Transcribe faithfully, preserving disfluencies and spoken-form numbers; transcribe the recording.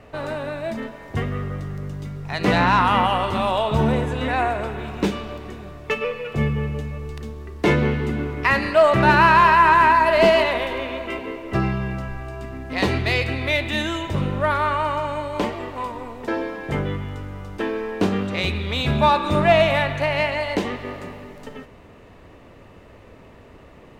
And I'll always love you. And nobody can make me do wrong. Take me for granted.